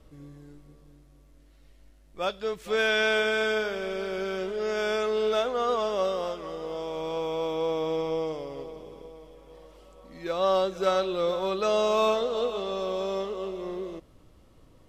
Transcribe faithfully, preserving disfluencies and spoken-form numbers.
واغفر لنا يا ذا العلا